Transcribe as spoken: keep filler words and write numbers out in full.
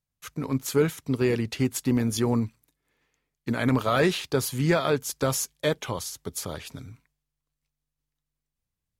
und zwölften Realitätsdimension, in einem Reich, das wir als das Ethos bezeichnen.